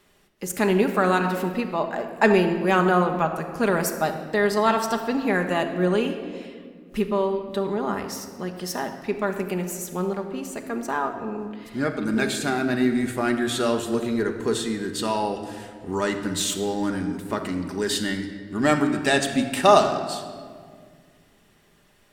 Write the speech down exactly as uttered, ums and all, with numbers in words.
is kind of new for a lot of different people. I, I mean, we all know about the clitoris, but there's a lot of stuff in here that really people don't realize. Like you said, people are thinking it's this one little piece that comes out. And yep, and the next time any of you find yourselves looking at a pussy that's all ripe and swollen and fucking glistening, remember that that's because